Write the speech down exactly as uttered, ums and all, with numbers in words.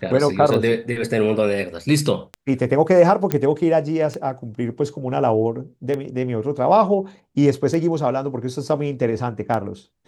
Claro, Bueno, sí, o sea, Carlos, debe- debes tener un montón de anécdotas. Listo. y te tengo que dejar porque tengo que ir allí a, a cumplir pues como una labor de mi, de mi otro trabajo y después seguimos hablando porque esto está muy interesante, Carlos.